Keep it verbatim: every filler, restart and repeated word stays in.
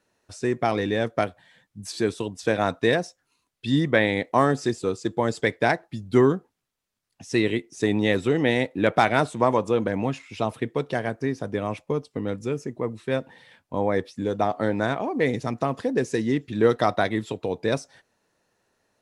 par l'élève par, sur différents tests. Puis, ben, un, c'est ça, c'est pas un spectacle. Puis deux, c'est, c'est niaiseux, mais le parent souvent va dire, ben moi, j'en ferai pas de karaté, ça te dérange pas, tu peux me le dire, c'est quoi vous faites? Oh, ouais, puis là, dans un an, ah, oh, ben, ça me tenterait d'essayer. Puis là, quand tu arrives sur ton test,